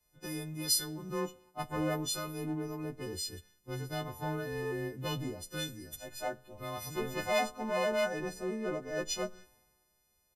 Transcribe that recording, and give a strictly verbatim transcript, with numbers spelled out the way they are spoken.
en diez segundos has podido abusar del W P S. Pues está a lo mejor eh, dos días, tres días. Exacto. Trabajando. Si fijaos como ahora en este vídeo lo que he hecho